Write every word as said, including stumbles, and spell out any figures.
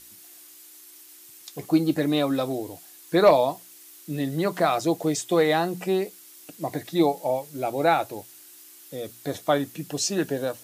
e quindi per me è un lavoro. Però nel mio caso questo è anche, ma perché io ho lavorato eh, per fare il più possibile per